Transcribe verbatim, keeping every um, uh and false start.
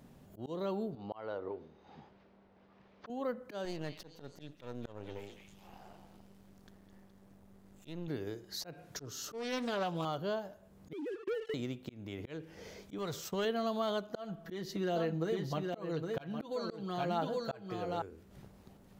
உறவு மலரும். பூரட்டாதி நட்சத்திரத்தில் பிறந்தவர்களே, இன்று சற்று சுயநலமாக இருக்கின்றீர்கள். இவர் சுயநலமாகத்தான் பேசுகிறார் என்பதை மற்றவர்கள் கண்டுகொள்ளும் நாளாக காட்டுகிறார்.